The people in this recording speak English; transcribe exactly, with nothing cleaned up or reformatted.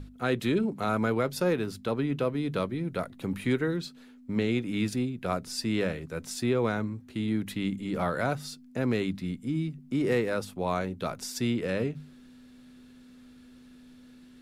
I do. Uh, my website is w w w dot computers made easy dot c a. That's C O M P U T E R S M A D E E A S Y dot C A.